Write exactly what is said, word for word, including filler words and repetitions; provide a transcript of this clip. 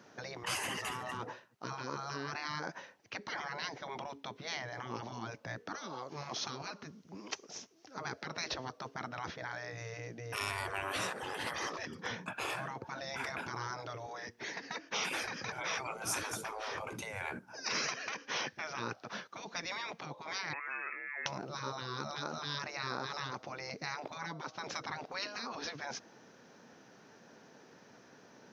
lì in mezzo alla, alla- all'area, che poi non è neanche un brutto piede, no, a volte, però non lo so, a volte, mm, s- vabbè, a parte che ci ha fatto perdere la finale di, di Europa League parando lui. Aveva nel senso come portiere. Esatto. Comunque dimmi un po' com'è la- la- la- l'aria a Napoli, è ancora abbastanza tranquilla o si pensa